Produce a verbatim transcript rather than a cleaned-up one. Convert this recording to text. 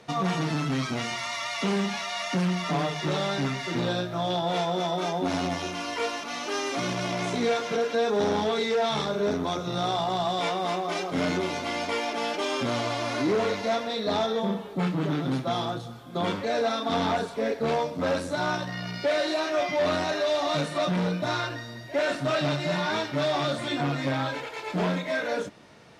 Siempre te voy a recordar, y hoy que a mi lado ya no estás, no queda más que confesar que ya no puedo soportar, que estoy odiando sin odiar, porque resulta